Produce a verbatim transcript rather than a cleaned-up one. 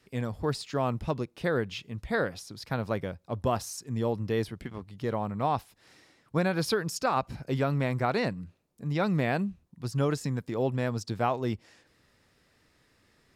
in a horse-drawn public carriage in Paris. It was kind of like a, a bus in the olden days where people could get on and off. When at a certain stop, a young man got in. And the young man was noticing that the old man was devoutly